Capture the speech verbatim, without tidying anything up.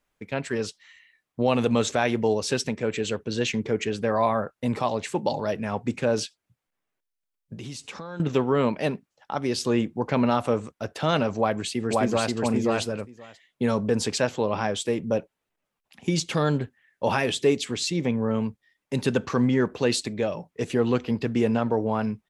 the country as one of the most valuable assistant coaches or position coaches there are in college football right now, because he's turned the room. And obviously we're coming off of a ton of wide receivers wide these last twenty years that have, you know, been successful at Ohio State, but he's turned Ohio State's receiving room into the premier place to go if you're looking to be a number one